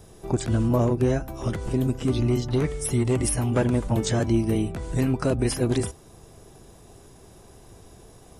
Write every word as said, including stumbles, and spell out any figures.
कुछ लंबा हो गया और फिल्म की रिलीज डेट सीधे दिसंबर में पहुंचा दी गई। फिल्म का बेसब्री